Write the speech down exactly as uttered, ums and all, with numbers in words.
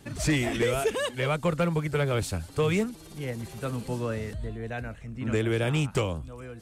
Sí, le va, le va a cortar un poquito la cabeza. ¿Todo bien? Bien, disfrutando un poco de, del verano argentino. Del veranito. No veo el